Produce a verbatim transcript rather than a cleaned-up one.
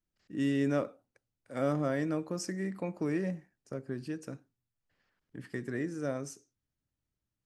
E não, aham, e não consegui concluir, tu acredita? Eu fiquei três anos.